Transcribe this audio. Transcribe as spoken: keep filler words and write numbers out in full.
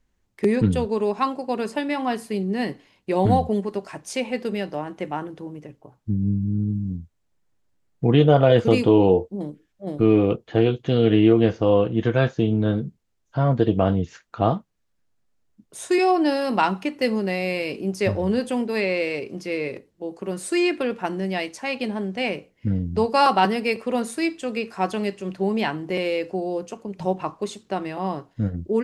음. 교육적으로 한국어를 설명할 수 있는 영어 음. 공부도 같이 해두면 너한테 많은 도움이 될 거야. 음. 그리고, 우리나라에서도 응, 응. 그 자격증을 이용해서 일을 할 수 있는 상황들이 많이 있을까? 수요는 많기 때문에 이제 음. 어느 정도의 이제 뭐 그런 수입을 받느냐의 차이긴 한데 음. 너가 만약에 그런 수입 쪽이 가정에 좀 도움이 안 되고 조금 더 받고 싶다면 음.